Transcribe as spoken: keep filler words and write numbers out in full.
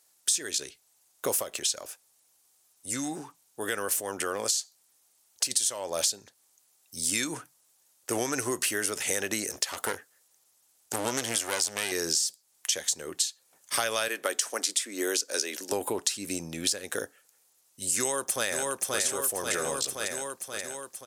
seriously, go fuck yourself. You were going to reform journalists? Teach us all a lesson? You? The woman who appears with Hannity and Tucker? The woman whose resume is, checks notes, highlighted by twenty-two years as a local T V news anchor? Your plan, your plan was to reform plan, journalism. Your plan, your plan, your plan.